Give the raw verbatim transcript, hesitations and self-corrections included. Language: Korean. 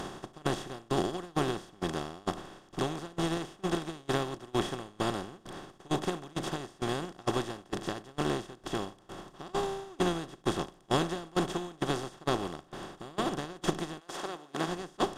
하는 시간도 오래 걸렸습니다. 농산일에 힘들게 일하고 들어오신 엄마는 부엌에 물이 차 있으면 아버지한테 짜증을 내셨죠. 아, 이놈의 집구석 언제 한번 좋은 집에서 살아보나. 어, 내가 죽기 전에 살아보기나 하겠어?